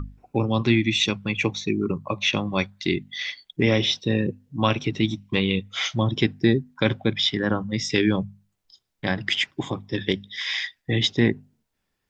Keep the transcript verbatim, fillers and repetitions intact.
Ormanda yürüyüş yapmayı çok seviyorum. Akşam vakti veya işte markete gitmeyi, markette garip garip şeyler almayı seviyorum. Yani küçük ufak tefek. Ve işte